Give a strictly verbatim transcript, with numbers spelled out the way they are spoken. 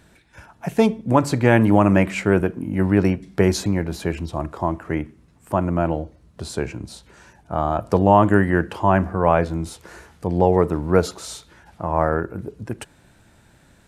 I think, once again, you want to make sure that you're really basing your decisions on concrete, fundamental decisions. Uh, the longer your time horizons, the lower the risks are. The